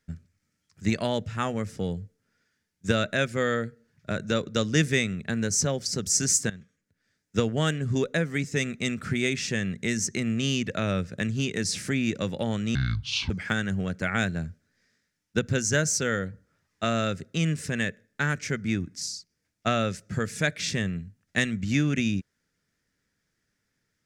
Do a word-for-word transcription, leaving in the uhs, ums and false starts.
the all-powerful, the ever, uh, the, the living and the self-subsistent, the one who everything in creation is in need of, and he is free of all needs, subhanahu wa ta'ala. The possessor of infinite attributes of perfection and beauty,